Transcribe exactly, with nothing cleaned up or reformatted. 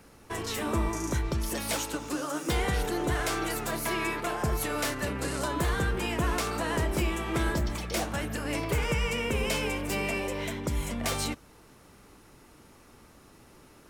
О чем? За все, что было между нами, спасибо. Все это было нам необходимо. Я пойду и ты иди.